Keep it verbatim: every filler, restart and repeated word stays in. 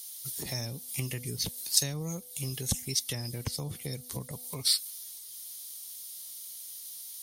have introduced several industry-standard software protocols.